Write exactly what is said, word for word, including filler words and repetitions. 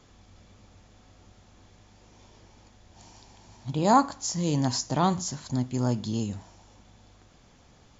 реакция иностранцев на пелагею.